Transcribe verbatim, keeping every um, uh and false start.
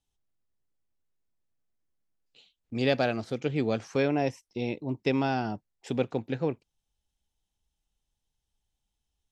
Mira, para nosotros igual fue una, des- eh, un tema súper complejo.